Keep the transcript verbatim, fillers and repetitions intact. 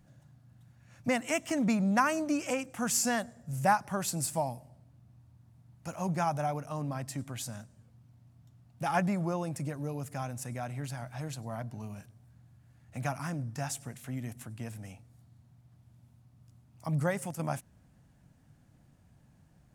Man, it can be ninety-eight percent that person's fault. But oh God, that I would own my two percent. That I'd be willing to get real with God and say, God, here's how, here's where I blew it. And God, I'm desperate for you to forgive me. I'm grateful to my